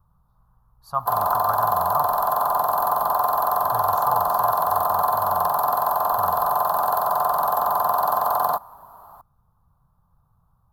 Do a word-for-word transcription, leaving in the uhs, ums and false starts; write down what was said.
something you put right under your nose. Because you're so obsessed with what you